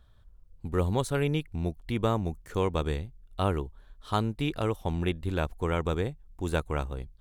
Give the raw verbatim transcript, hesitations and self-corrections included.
ব্ৰহ্মচাৰিণীক মুক্তি বা মোক্ষৰ বাবে আৰু শান্তি আৰু সমৃদ্ধি লাভ কৰাৰ বাবে পূজা কৰা হয়।